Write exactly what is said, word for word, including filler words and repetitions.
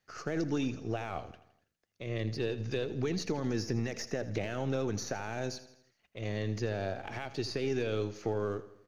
incredibly loud. And uh, the windstorm is the next step down, though, in size. And uh, I have to say, though, for